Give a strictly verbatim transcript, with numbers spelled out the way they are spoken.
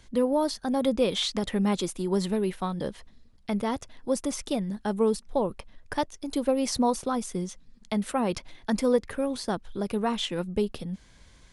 there was another dish that Her Majesty was very fond of, and that was the skin of roast pork cut into very small slices and fried until it curls up like a rasher of bacon.